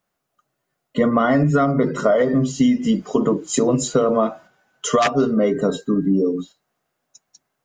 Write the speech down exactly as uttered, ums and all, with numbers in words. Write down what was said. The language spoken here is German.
Gemeinsam betreiben sie die Produktionsfirma Troublemaker Studios.